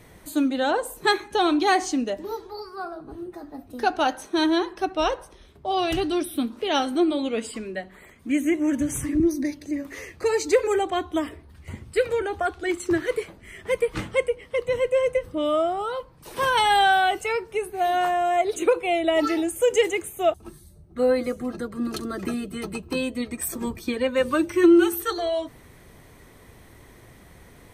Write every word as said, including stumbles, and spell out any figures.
Biraz. Heh, tamam gel şimdi. Bu buzdolabını kapatayım. Kapat. Hı hı, kapat. O öyle dursun. Birazdan olur o şimdi. Bizi burada suyumuz bekliyor. Koş cumburlop atla. Cumburlop atla içine. Hadi. Hadi. Hadi. Hadi. Hadi. Hadi. Hop. Ha, çok güzel. Çok eğlenceli. Sıcacık su. Böyle burada bunu buna değdirdik. Değdirdik soğuk yere ve bakın nasıl oldu.